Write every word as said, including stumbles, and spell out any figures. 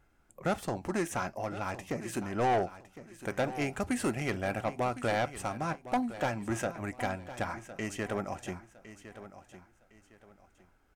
รับส่งผู้โดยสารออนไลน์ที่ใหญ่ที่สุดในโลกแต่ตันเองก็พิสูจน์ให้เห็นแล้วนะครับว่า Grab สามารถป้องกันบริษัทอเมริกันจากเอเชียตะวันออกเฉียง